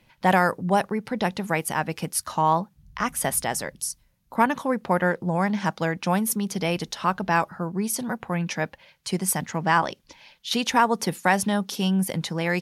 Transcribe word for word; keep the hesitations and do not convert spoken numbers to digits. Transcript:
that are what reproductive rights advocates call access deserts. Chronicle reporter Lauren Hepler joins me today to talk about her recent reporting trip to the Central Valley. She traveled to Fresno, Kings, and Tulare